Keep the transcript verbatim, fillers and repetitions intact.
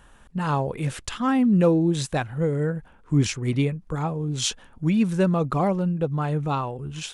Now, if Time knows that her, whose radiant brows weave them a garland of my vows,